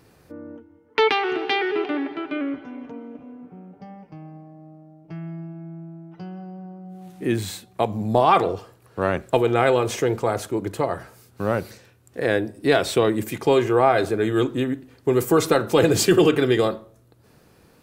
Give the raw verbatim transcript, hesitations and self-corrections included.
Is a model right. of a nylon string classical guitar. Right. And yeah, so if you close your eyes, you know, you were, you, when we first started playing this, you were looking at me going,